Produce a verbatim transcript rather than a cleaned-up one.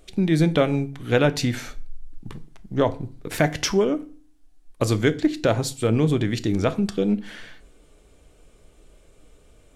Die sind dann relativ ja, factual. Also wirklich, da hast du dann nur so die wichtigen Sachen drin.